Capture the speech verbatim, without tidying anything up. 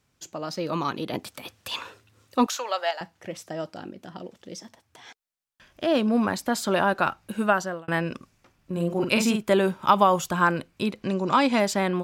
palasi omaan identiteettiin. Onko sulla vielä, Krista, jotain, mitä haluat lisätä tähän? Ei, mun mielestä tässä oli aika hyvä sellainen niin kuin esittely, avaus tähän niin kuin aiheeseen,